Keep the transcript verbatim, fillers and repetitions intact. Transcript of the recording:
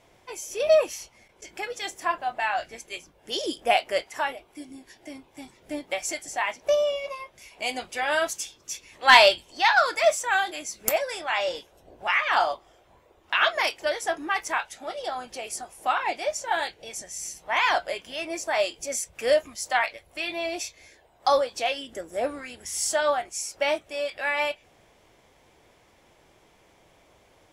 Sheesh. Can we just talk about just this beat, that guitar, that, dun, dun, dun, dun, that synthesizer, and the drums. Like, yo, this song is really like, wow. I might throw this up in my top twenty O N J so far. This song is a slap. Again, it's like just good from start to finish. O N J delivery was so unexpected, right?